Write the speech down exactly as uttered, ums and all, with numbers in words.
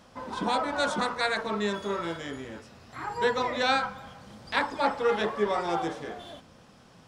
সবই তো সরকার এখন নিয়ন্ত্রণে নিয়ে নিয়েছে। বেগম জিয়া একমাত্র ব্যক্তি বাংলাদেশে